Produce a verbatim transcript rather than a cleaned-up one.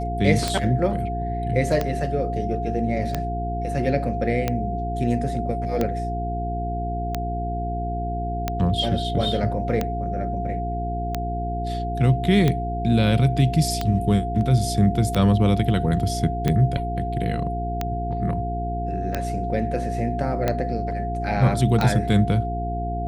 Esa, por ejemplo, súper. esa, esa yo, que yo, yo tenía esa, esa yo la compré en quinientos cincuenta dólares. No, sí, Cuando, sí, cuando la sí. compré, cuando la compré. Creo que la R T X cincuenta sesenta estaba más barata que la cuarenta setenta, creo. ¿O no? La cincuenta sesenta barata que la... No, A, cincuenta setenta.